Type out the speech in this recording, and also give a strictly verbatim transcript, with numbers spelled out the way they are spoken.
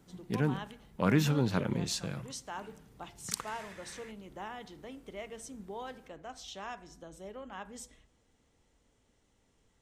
이런 어리석은 사람이 있어요.